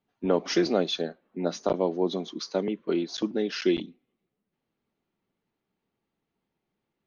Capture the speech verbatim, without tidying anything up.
"No, przyznaj się!" nastawał, wodząc ustami po jej cudnej szyi.